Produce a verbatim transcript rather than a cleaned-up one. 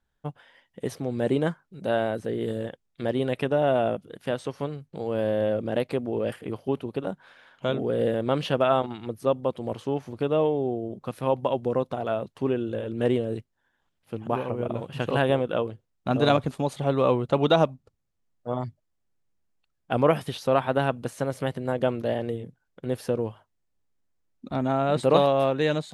اسمه مارينا، ده زي مارينا كده فيها سفن ومراكب ويخوت وكده، حلو. وممشى بقى متظبط ومرصوف وكده، وكافيهات بقى وبارات على طول ال- المارينا دي في حلو البحر قوي، يلا بقى، ما شاء شكلها الله. جامد قوي. عندنا اه. اماكن في مصر حلوه قوي. طب ودهب؟ اه، انا ما روحتش صراحة دهب، بس انا سمعت انها جامدة يعني، نفسي اروح. انا يا انت روحت؟ اسطى ليا ناس